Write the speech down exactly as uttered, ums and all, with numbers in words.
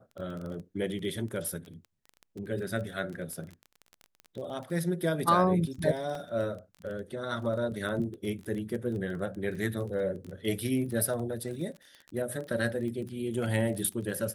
Meditation कर सकें, उनका जैसा ध्यान कर सकें। तो आपका इसमें क्या विचार है हाँ कि क्या अ, अ, क्या हमारा ध्यान एक तरीके पर निर्भर निर्धारित हो, अ, एक ही जैसा होना चाहिए, या फिर तरह तरीके की ये जो हैं जिसको जैसा